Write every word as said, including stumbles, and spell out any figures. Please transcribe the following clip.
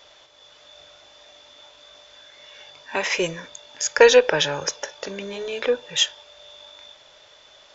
афина скажи пожалуйста ты меня не любишь